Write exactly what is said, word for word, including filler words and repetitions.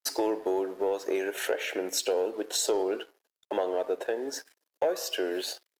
scoreboard was a refreshment stall which sold, among other things, oysters.